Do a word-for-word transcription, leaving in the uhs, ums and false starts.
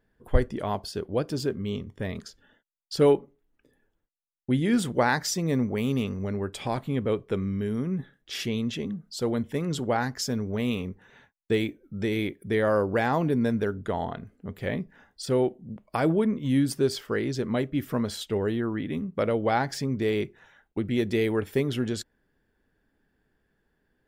Quite the opposite. What does it mean? Thanks. So we use waxing and waning when we're talking about the moon changing. So when things wax and wane, they they they are around and then they're gone. Okay. So I wouldn't use this phrase. It might be from a story you're reading, but a waxing day would be a day where things were just